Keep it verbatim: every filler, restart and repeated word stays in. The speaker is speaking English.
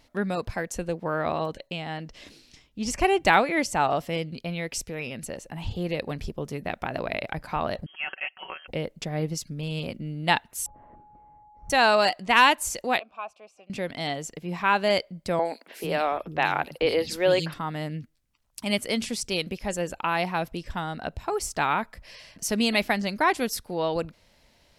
remote parts of the world, and you just kind of doubt yourself and, and your experiences. And I hate it when people do that, by the way. I call it, it drives me nuts. So that's what imposter syndrome is. If you have it, don't feel bad. It is really common. And it's interesting because as I have become a postdoc, so me and my friends in graduate school would